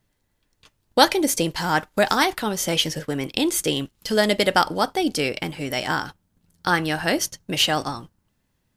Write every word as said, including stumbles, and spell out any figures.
Welcome to STEAM Powered, where I have conversations with women in STEAM to learn a bit about what they do and who they are. I'm your host, Michelle Ong.